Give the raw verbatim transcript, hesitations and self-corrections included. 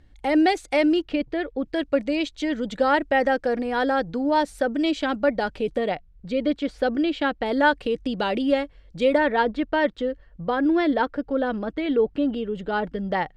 M S M ई खेतर उत्तर प्रदेश च रुजगार पैदा करने आह्‌ला दूआ सभनें शा बड्डा खेतर ऐ, जेह्‌दे च सभनें शा पैह्‌ला खेतीबाड़ी ऐ, जेह्‌ड़ा राज्य भर च बानुए लक्ख कोला मते लोकें गी रुजगार दिंदा ऐ।